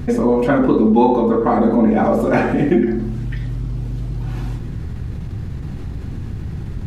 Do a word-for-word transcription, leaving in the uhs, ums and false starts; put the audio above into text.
So I'm trying to put the bulk of the product on the outside.